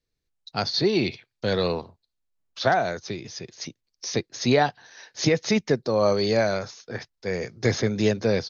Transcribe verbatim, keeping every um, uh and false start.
Así, pero, o sea, sí, sí, sí, sí, sí, ha- sí existe todavía este, descendiente de